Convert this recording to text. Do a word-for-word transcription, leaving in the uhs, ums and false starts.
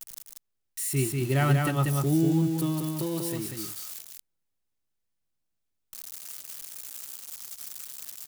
Sí, sí, graban, graban temas, temas juntos, juntos, todos ellos. ellos.